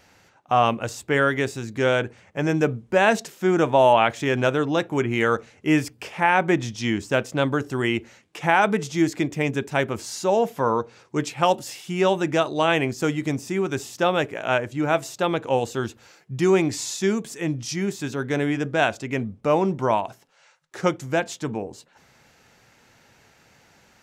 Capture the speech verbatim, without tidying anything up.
Um, asparagus is good. And then the best food of all, actually another liquid here, is cabbage juice. That's number three. Cabbage juice contains a type of sulfur which helps heal the gut lining. So you can see with the stomach, uh, if you have stomach ulcers, doing soups and juices are gonna be the best. Again, bone broth, cooked vegetables.